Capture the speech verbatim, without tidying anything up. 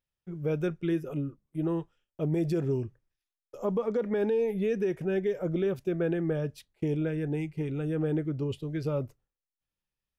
Weather pledge you know a major role. अब अगर मैंने ये देखना है कि अगले हफ्ते मैंने मैच खेलना है या नहीं खेलना, या मैंने कोई दोस्तों के साथ